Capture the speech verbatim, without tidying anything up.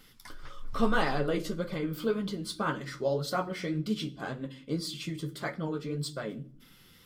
Comer later became fluent in Spanish while establishing DigiPen Institute of Technology in Spain.